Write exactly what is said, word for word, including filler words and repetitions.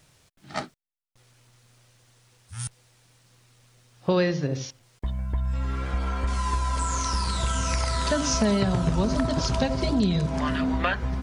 Who is this? Just say I wasn't expecting you. Wonder Woman?